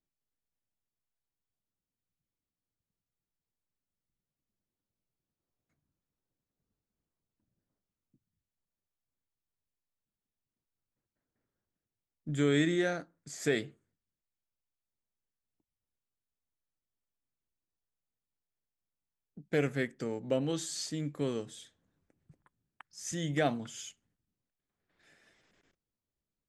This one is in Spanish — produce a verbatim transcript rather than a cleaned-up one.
Yo diría C. Perfecto, vamos cinco dos. Sigamos.